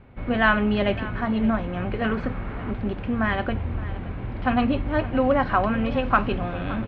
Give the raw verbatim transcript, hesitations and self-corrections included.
เวลามันมีอะไรผิดพลาดนิดหน่อยเงี้ยมันก็จะรู้สึกหงุดหงิดขึ้นมาแล้วก็ทั้งทั้งที่ถ้ารู้แหละค่ะว่ามันไม่ใช่ความผิดของ